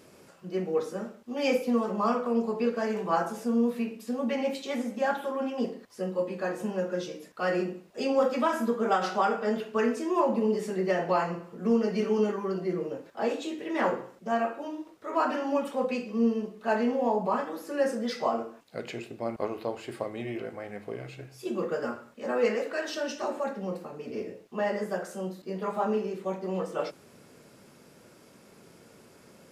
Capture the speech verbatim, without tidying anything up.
de bursă. Nu este normal ca un copil care învață să nu, fi, să nu beneficieze de absolut nimic. Sunt copii care sunt năcăjiți, care îi motivați să ducă la școală pentru că părinții nu au de unde să le dea bani lună de lună, lună de lună. Aici îi primeau. Dar acum, probabil mulți copii care nu au bani o să le lăsă de școală. Acești bani ajutau și familiile mai nevoiașe? Sigur că da. Erau elevi care și ajutau foarte mult familiile. Mai ales dacă sunt dintr-o familie foarte mulți la școală.